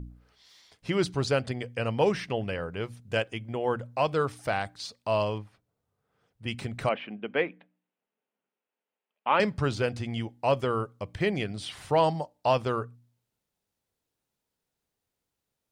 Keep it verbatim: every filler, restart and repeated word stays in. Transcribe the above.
He was presenting an emotional narrative that ignored other facts of the concussion debate. I'm presenting you other opinions from other